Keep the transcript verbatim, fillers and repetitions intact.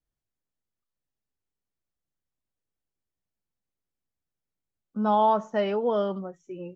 Nossa, eu amo, assim.